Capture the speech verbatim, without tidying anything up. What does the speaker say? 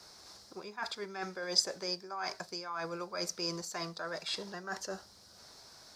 What you have to remember is that the light of the eye will always be in the same direction, no matter